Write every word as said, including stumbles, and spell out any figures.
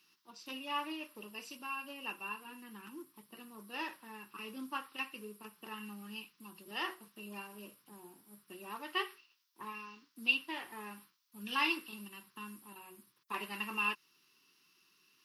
ඔස්ට්‍රේලියාවේ පුරවැසිභාවය ලබා ගන්න නම් ඇත්තටම ඔබ ආයුධ පත්‍රයක් ඉදිරිපත් කරන්න ඕනේ නතුව ඔස්ට්‍රේලියාවේ ඔස්ට්‍රේලියාවට මේක ඔන්ලයින් එහෙම නැත්නම් පරිගණක